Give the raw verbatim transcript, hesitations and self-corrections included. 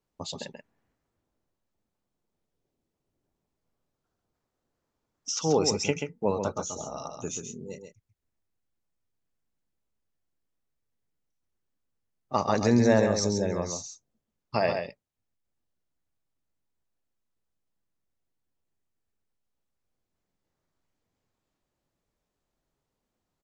ましたね。そうですね。結構な高さですね。あ、あ、全然あります、全然あります。はい。